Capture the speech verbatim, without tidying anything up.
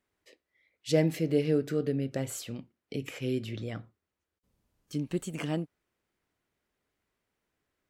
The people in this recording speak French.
J'aime fédérer autour de mes passions et créer du lien. D'une petite graine